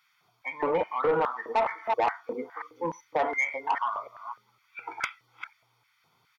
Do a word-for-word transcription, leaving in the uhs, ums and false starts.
est nommée en l'honneur de Patricia et de Faustine Stanley Armstrong.